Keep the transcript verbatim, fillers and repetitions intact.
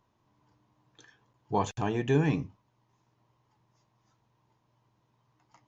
What are you doing?